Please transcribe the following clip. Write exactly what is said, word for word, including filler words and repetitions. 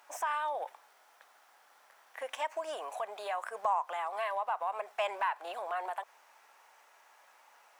เศร้าคือแค่ผู้หญิงคนเดียวคือบอกแล้วไงว่าแบบว่ามันเป็นแบบนี้ของมันมาตั้ง